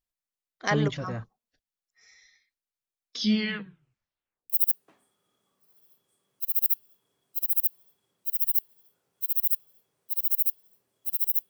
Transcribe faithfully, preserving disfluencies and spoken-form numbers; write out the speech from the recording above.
Comincia Allora, te. chi